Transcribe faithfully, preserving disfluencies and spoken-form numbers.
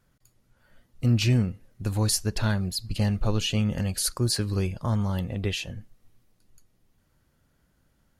In June, The Voice of the Times began publishing an exclusively online edition.